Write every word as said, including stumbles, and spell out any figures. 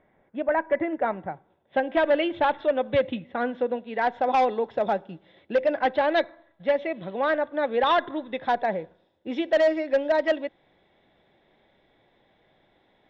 ये बड़ा कठिन काम था। संख्या भले ही सात सौ नब्बे थी सांसदों की, राज्यसभा और लोकसभा की, लेकिन अचानक जैसे भगवान अपना विराट रूप दिखाता है, इसी तरह से गंगा जल